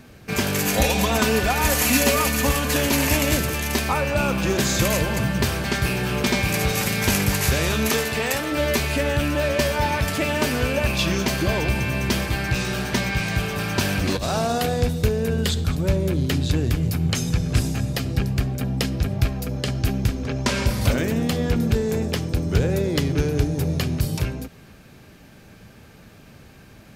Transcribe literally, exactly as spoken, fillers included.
All my life you're haunting me, I loved you so. Candy, candy, candy, I can't let you go. Life is crazy, Candy, baby.